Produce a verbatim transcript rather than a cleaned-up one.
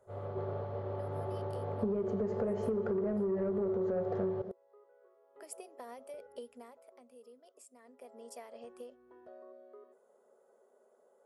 Я тебя спросил, когда мне на работу завтरा। कुछ दिन बाद एकनाथ अंधेरे में स्नान करने जा रहे थे।